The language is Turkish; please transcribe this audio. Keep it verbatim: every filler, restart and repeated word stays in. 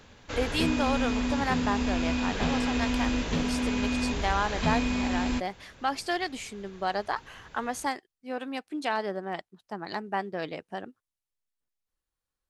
Dediğin doğru. Muhtemelen ben de öyle yapardım ama sonra kendimi geliştirmek için devam ederdim herhalde. Başta öyle düşündüm bu arada. Ama sen yorum yapınca "Aa," dedim, evet muhtemelen ben de öyle yaparım.